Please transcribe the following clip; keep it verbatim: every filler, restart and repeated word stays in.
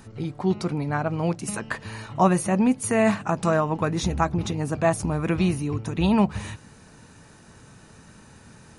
i kulturni, naravno, utisak ove sedmice, a to je ovogodišnje takmičenje za pesmu Eurovizije u Torinu.